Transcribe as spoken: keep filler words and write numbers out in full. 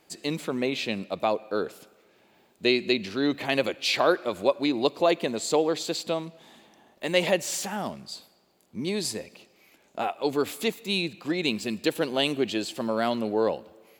information about Earth. They, they drew kind of a chart of what we look like in the solar system, and they had sounds, music, uh, over fifty greetings in different languages from around the world.